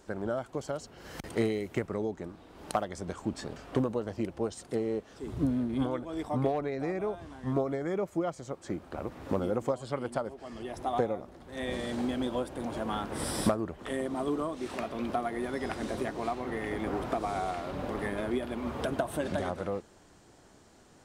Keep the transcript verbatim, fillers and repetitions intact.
determinadas cosas eh, que provoquen para que se te escuche. Tú me puedes decir, pues, eh, sí, mon Monedero, Monedero fue asesor, sí, claro, Monedero fue asesor de Chávez, cuando ya estaba, pero no. Eh, mi amigo este, ¿cómo se llama? Maduro. Eh, Maduro dijo la tontada aquella de que la gente hacía cola porque le gustaba, porque había tanta oferta. Ya, que pero